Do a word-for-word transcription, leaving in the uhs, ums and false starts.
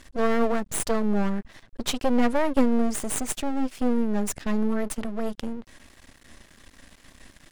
Flora wept still more, but she could never again lose the sisterly feeling those kind words had awakened.